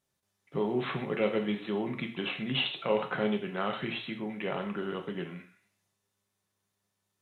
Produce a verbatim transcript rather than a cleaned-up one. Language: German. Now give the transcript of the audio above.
Berufung oder Revision gibt es nicht, auch keine Benachrichtigung der Angehörigen.